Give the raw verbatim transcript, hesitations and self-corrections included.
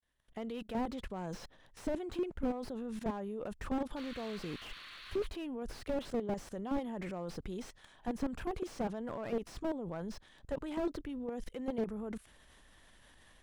And egad it was, seventeen pearls of a value of twelve hundred dollars each, fifteen worth scarcely less than nine hundred dollars apiece, and some twenty-seven or eight smaller ones that we held to be worth in the neighborhood of